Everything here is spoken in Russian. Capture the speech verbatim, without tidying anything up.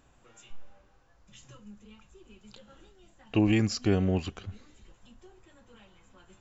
тувинская музыка